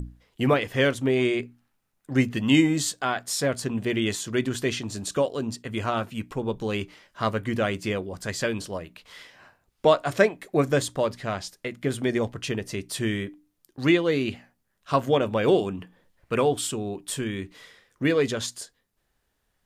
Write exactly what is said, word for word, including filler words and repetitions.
You might have heard me read the news at certain various radio stations in Scotland. If you have, you probably have a good idea what I sound like. But I think with this podcast, it gives me the opportunity to really have one of my own, but also to really just